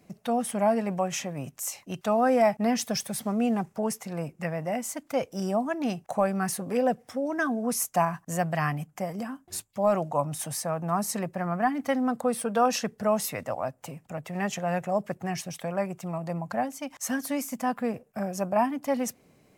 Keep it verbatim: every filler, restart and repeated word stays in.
To su radili boljševici. I to je nešto što smo mi napustili devedesete i oni kojima su bile puna usta za branitelja, s porugom su se odnosili prema braniteljima koji su došli prosvjedovati protiv nečega, dakle opet nešto što je legitimno u demokraciji. Sad su isti takvi uh, za branitelji